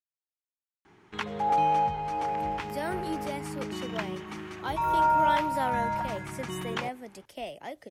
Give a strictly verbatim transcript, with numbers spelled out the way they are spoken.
Don't you dare switch away. I think rhymes are okay, since they never decay. I could